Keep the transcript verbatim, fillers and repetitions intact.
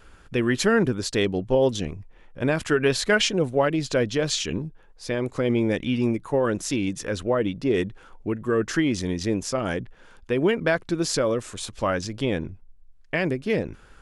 They returned to the stable bulging, and after a discussion of Whitey's digestion, Sam claiming that eating the core and seeds, as Whitey did, would grow trees in his inside, they went back to the cellar for supplies again. And again.